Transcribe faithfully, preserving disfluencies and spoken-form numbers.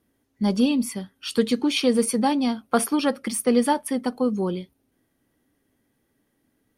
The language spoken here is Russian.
Надеемся, что текущие заседания послужат кристаллизации такой воли.